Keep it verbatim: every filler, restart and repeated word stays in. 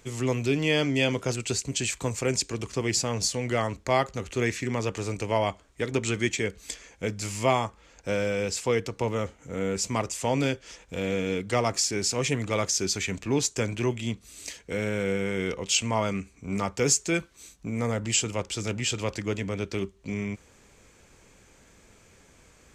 W Londynie miałem okazję uczestniczyć w konferencji produktowej Samsunga Unpacked, na której firma zaprezentowała, jak dobrze wiecie, dwa e, swoje topowe e, smartfony, e, Galaxy S osiem i Galaxy S osiem Plus. Ten drugi e, otrzymałem na testy. Na najbliższe dwa, przez najbliższe dwa tygodnie będę to... Mm,